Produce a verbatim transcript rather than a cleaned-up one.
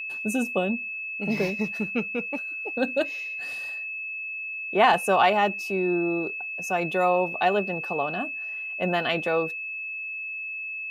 This is fun. Okay. Yeah, so I had to, so I drove, I lived in Kelowna, and then I drove